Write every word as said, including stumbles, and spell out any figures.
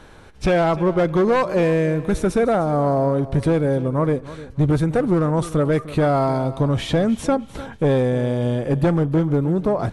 C'era proprio a Gogò e questa sera ho il piacere e l'onore di presentarvi una nostra vecchia conoscenza e, e diamo il benvenuto a